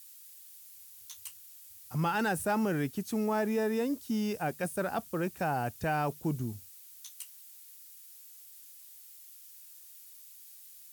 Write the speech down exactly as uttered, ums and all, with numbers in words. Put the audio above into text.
Amma ana samun rikicin wariyar yanki a ƙasar Afirka ta Kudu.